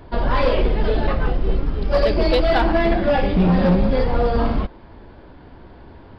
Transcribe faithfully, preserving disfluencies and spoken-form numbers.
Ada kupeta.